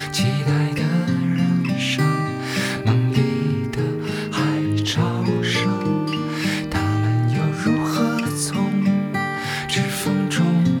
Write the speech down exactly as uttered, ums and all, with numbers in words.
期待的人生，梦里的海潮声，他们又如何从指缝中